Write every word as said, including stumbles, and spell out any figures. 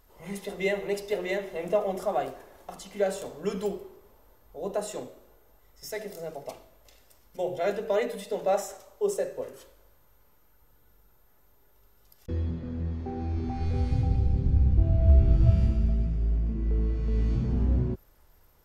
On respire bien, on expire bien, et en même temps on travaille. Articulation, le dos, rotation. C'est ça qui est très important. Bon, j'arrête de parler, tout de suite on passe au set point.